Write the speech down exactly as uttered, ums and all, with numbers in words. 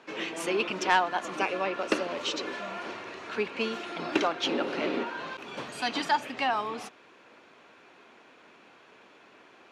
So you can tell that's exactly why you got searched. Creepy and dodgy looking. So I just asked the girls